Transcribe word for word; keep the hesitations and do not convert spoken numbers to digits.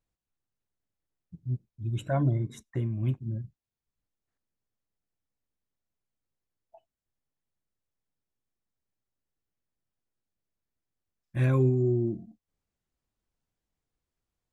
Justamente, tem muito, né? É o